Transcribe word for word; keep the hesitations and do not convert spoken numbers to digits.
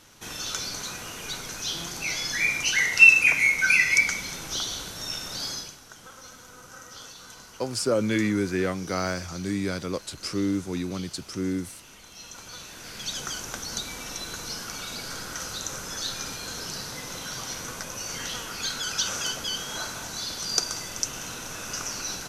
Obviously, I knew you as a young guy. I knew you had a lot to prove, or you wanted to prove.